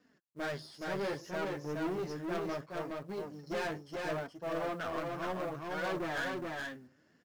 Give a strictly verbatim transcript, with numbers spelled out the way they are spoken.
مشرب سمبولیست و مکافی دیگر که طرفداران آنها معتقدند